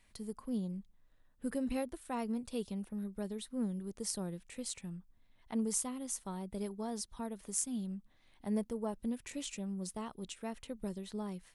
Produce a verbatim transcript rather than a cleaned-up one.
to the queen, who compared the fragment taken from her brother's wound with the sword of Tristram, and was satisfied that it was part of the same, and that the weapon of Tristram was that which reft her brother's life.